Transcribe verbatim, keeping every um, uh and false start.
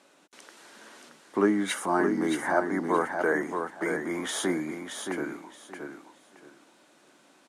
Please find Please me find Happy me Birthday, happy birthday B B C two.